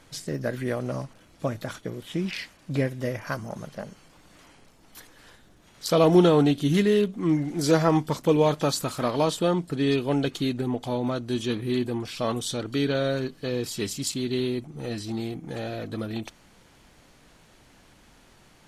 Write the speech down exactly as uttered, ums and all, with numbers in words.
در ویانا پایتخت اتریش گرد هم آمدن. سلامونه او نیکی هیله. زه هم په خپل وار تاسو ته خراغلاس وم په دې غونډه کې د مقاومت د جبهې د مشرانو سربیره سیاسي څیرې ځینې د مدني